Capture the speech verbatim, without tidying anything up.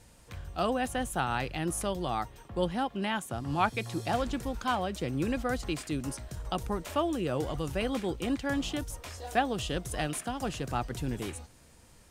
O S S I and Solar will help NASA market to eligible college and university students a portfolio of available internships, fellowships, and scholarship opportunities.